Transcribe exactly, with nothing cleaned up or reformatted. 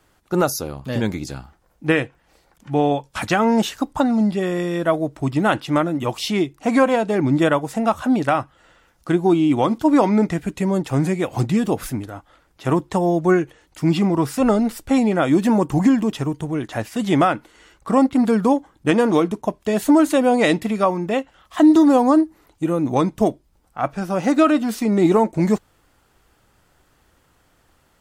끝났어요. 네. 김현기 기자. 네. 뭐 가장 시급한 문제라고 보지는 않지만은 역시 해결해야 될 문제라고 생각합니다. 그리고 이 원톱이 없는 대표팀은 전 세계 어디에도 없습니다. 제로톱을 중심으로 쓰는 스페인이나 요즘 뭐 독일도 제로톱을 잘 쓰지만 그런 팀들도 내년 월드컵 때 이십삼 명의 엔트리 가운데 한두 명은 이런 원톱 앞에서 해결해 줄 수 있는 이런 공격